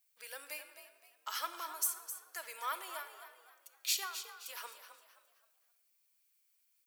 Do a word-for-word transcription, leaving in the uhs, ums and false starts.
विलम्बे अहं मम संस्कृतविमानयानं त्यक्ष्याम्यहम्।